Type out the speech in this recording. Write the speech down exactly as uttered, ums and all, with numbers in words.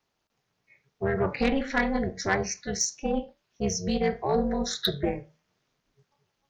When Rocketti finally tries to escape, he is beaten almost to death.